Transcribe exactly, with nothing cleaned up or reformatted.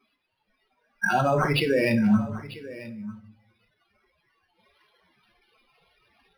انا قصدي كده يعني. انا قصدي كده يعني.